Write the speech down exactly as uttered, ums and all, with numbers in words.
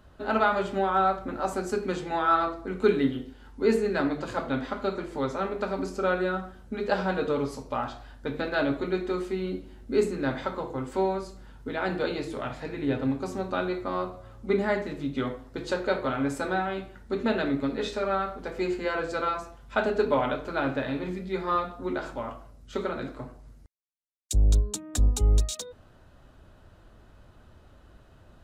من أربع مجموعات من أصل ست مجموعات الكلية. بإذن الله منتخبنا محقق الفوز على منتخب استراليا ونتأهل لدور الستة عشر. بتمنى له كل التوفيق، بإذن الله بحققوا الفوز. واللي عنده أي سؤال خلي لي إياه ضمن قسم التعليقات. وبنهاية الفيديو بتشكركم على سماعي، وبتمنى منكم الاشتراك وتفعيل خيار الجرس حتى تبقوا على اطلاع دائم بالفيديوهات والأخبار. شكرا لكم.